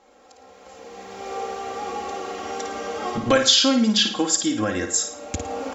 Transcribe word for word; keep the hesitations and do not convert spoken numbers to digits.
большой меньшиковский дворец